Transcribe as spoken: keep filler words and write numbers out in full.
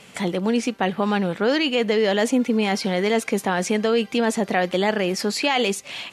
alcalde municipal Juan Manuel Rodríguez debido a las intimidaciones de las que estaban siendo víctimas a través de las redes sociales.